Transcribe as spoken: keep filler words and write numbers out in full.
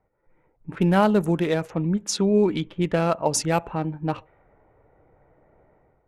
Im Finale wurde er von Mitsuo Ikeda aus Japan nach